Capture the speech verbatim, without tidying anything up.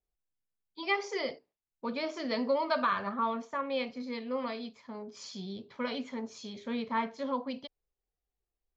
应该是，我觉得是人工的吧，然后上面就是弄了一层漆，涂了一层漆，所以它之后会掉。